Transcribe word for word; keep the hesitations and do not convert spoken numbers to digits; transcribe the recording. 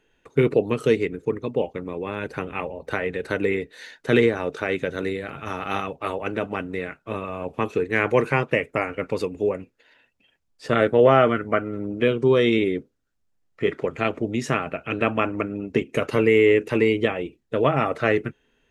คือผมไม่เคยเห็นคนเขาบอกกันมาว่าทางอ่าวอ่าวไทยเนี่ยทะเลทะเลอ่าวไทยกับทะเลอ่าวอ่าวอ่าวอันดามันเนี่ยเอ่อความสวยงามค่อนข้างแตกต่างกันพอสมควรใช่เพราะว่ามันมันเรื่องด้วยเหตุผลทางภูมิศาสตร์อะอันดามันมันติดกับทะเลทะเลใหญ่แต่ว่าอ่าวไทยมัน